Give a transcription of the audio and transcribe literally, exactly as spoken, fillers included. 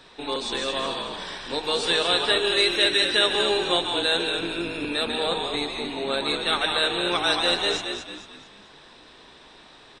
مبصرة مبصرة لتبتغوا فضلا من ربكم ولتعلموا عدد